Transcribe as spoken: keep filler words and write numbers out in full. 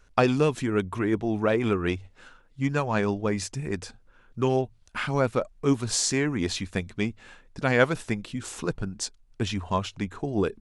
I love your agreeable raillery. You know I always did. Nor, however over-serious you think me, did I ever think you flippant, as you harshly call it.